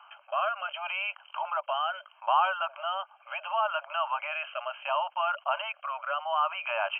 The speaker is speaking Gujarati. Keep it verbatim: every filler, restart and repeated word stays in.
બાળ મજૂરી, ધૂમ્રપાન, બાળ લગ્ન, વિધવા લગ્ન વગેરે સમસ્યાઓ પર અનેક પ્રોગ્રામો આવી ગયા છે.